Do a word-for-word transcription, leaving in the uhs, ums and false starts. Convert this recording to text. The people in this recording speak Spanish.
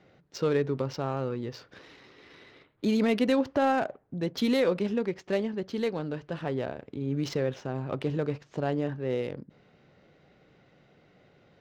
sobre tu pasado y eso. Y dime, ¿qué te gusta de Chile o qué es lo que extrañas de Chile cuando estás allá? Y viceversa, o qué es lo que extrañas de...